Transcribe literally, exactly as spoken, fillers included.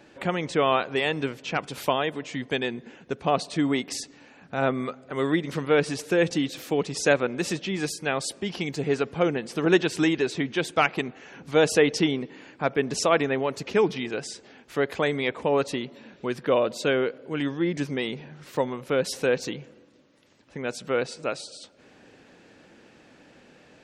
Coming to our, the end of chapter five, which we've been in the past two weeks, um, and we're reading from verses thirty to forty-seven. This is Jesus now speaking to his opponents, the religious leaders who just back in verse eighteen have been deciding they want to kill Jesus for claiming equality with God. So will you read with me from verse thirty? I think that's verse, that's